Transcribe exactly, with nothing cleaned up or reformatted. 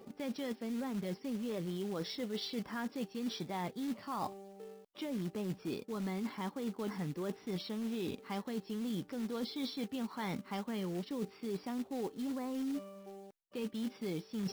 在这纷乱的岁月里，我是不是他最坚持的依靠？这一辈子我们还会过很多次生日，还会经历更多世事变幻，还会无数次相互依偎，给彼此信心。